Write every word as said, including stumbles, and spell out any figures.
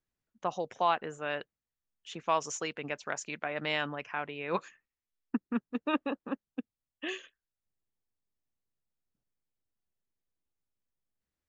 the whole plot is that she falls asleep and gets rescued by a man. Like, how do you?